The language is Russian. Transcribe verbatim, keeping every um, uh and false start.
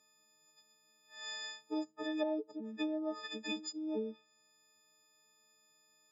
Не стреляйте в белых детей.